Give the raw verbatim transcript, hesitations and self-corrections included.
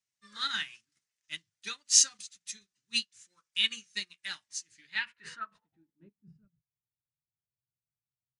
mind and don't substitute wheat for anything else. If you have to substitute, make the substitute.